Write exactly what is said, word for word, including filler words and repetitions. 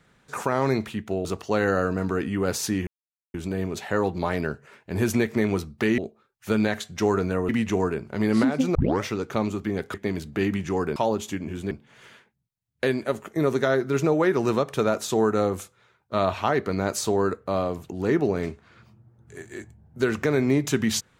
crowning people was a player I remember at U S C whose name was Harold Miner, and his nickname was Baby, the next Jordan. There was Baby Jordan. I mean, imagine the pressure that comes with being a nickname is Baby Jordan, college student whose name, and of you know the guy. There's no way to live up to that sort of uh, hype and that sort of labeling. It, it, there's going to need to be